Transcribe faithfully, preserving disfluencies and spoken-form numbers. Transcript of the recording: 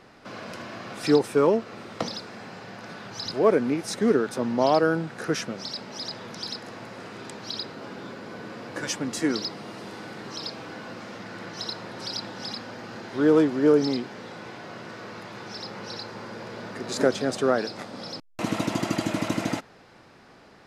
fuel fill. What a neat scooter. It's a modern Cushman. Cushman two. Really, really neat. I just got a chance to ride it.